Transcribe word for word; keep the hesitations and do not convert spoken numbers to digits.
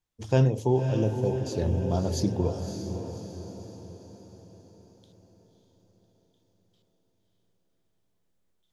اتخانق فوق قال لك فاكس يعني مع نفسيكوا بقى.